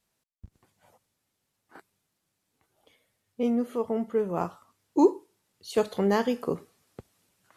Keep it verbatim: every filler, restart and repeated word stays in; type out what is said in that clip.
Et nous ferons pleuvoir. Où ? Sur ton haricot.